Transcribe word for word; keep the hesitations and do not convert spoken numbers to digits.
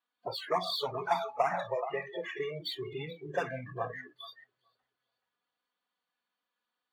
Das Schloss sowie acht weitere Objekte stehen zudem unter Denkmalschutz.